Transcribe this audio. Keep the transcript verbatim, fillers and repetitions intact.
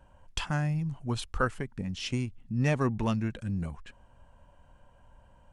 Time was perfect, and she never blundered a note.